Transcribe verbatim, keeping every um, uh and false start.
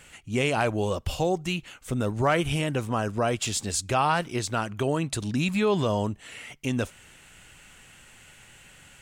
Yea, I will uphold thee from the right hand of my righteousness. God is not going to leave you alone in the